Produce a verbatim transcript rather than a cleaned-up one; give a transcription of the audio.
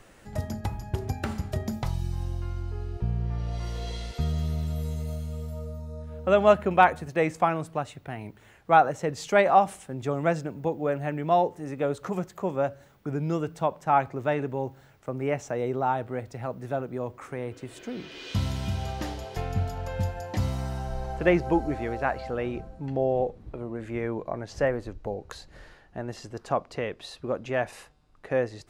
Hello and welcome back to today's final splash of paint. Right, let's head straight off and join resident bookworm Henry Malt as he goes cover to cover with another top title available from the S I A library to help develop your creative streak. Today's book review is actually more of a review on a series of books, and this is the top tips. We've got Jeff Kersey's